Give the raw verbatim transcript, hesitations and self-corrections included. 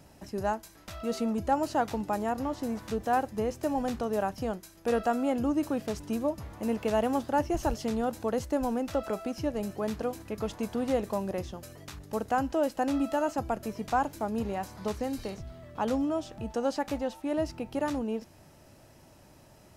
la ciudad y os invitamos a acompañarnos y disfrutar de este momento de oración, pero también lúdico y festivo, en el que daremos gracias al Señor por este momento propicio de encuentro que constituye el Congreso. Por tanto, están invitadas a participar familias, docentes, alumnos y todos aquellos fieles que quieran unirse